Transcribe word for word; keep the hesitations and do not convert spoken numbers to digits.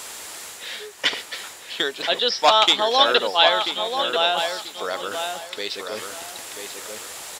You're just I just fucking uh, how long did the fire how long did the fire forever, basically. Basically.